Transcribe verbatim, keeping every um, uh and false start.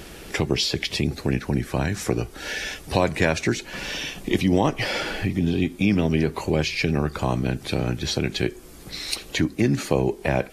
October sixteenth, twenty twenty-five for the podcasters. If you want, you can email me a question or a comment. Uh, just send it to, to info at